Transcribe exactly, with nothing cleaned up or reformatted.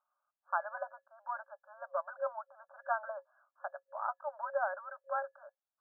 அலுவலக கீபோர்டுக்கு கீழே பபிள்கம் ஒட்டி வச்சிருக்காங்களே, அதை பார்க்கும்போது அருவருப்பா இருக்கு.